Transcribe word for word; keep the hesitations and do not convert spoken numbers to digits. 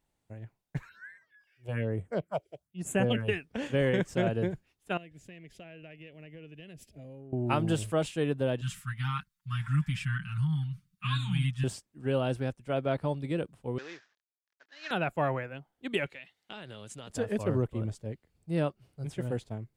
Very. You sounded very, very excited. You sound like the same excited I get when I go to the dentist. Oh. I'm just frustrated that I just forgot my groupie shirt at home, and oh. we just realized we have to drive back home to get it before we leave. You're not that far away, though. You'll be okay. I know, it's not it's that a, far. It's a rookie but... mistake. Yep. That's it's your right. first time.